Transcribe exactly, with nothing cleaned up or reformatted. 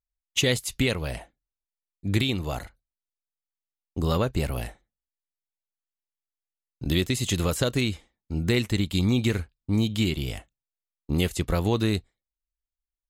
Часть первая. Гринвар. Глава первая. две тысячи двадцатый. Дельта реки Нигер, Нигерия. Нефтепроводы